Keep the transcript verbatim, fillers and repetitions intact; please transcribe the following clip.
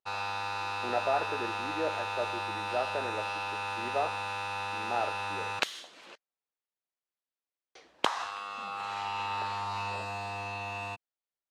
Una parte del video è stata utilizzata nella successiva Martyr.